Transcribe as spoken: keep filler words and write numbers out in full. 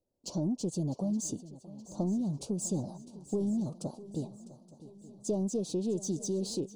城之间的关系同样出现了微妙转变。蒋介石日记揭示，